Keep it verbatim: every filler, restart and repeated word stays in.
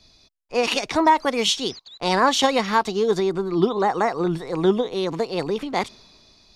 Uh, come back with your sheep, and I'll show you how to use a leafy veg.